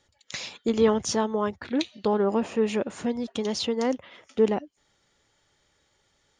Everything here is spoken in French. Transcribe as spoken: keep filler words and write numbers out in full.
Il est entièrement inclus dans le refuge faunique national de la